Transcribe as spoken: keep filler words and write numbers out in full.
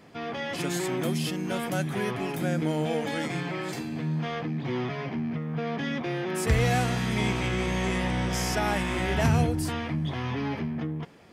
Just an ocean of my crippled memories. Tear me inside out.